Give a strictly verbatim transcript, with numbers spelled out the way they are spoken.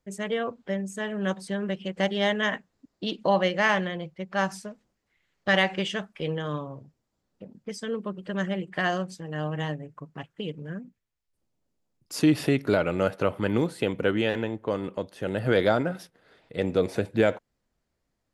necesario pensar en una opción vegetariana y o vegana en este caso, para aquellos que no, que que son un poquito más delicados a la hora de compartir, ¿no? Sí, sí, claro, nuestros menús siempre vienen con opciones veganas, entonces ya